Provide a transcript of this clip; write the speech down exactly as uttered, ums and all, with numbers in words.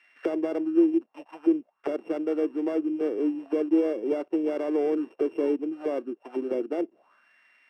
İnsanlarımızın bugün Perşembe ve Cuma günü yüz elliye yakın yaralı on üç de şehidimiz vardı sivillerden.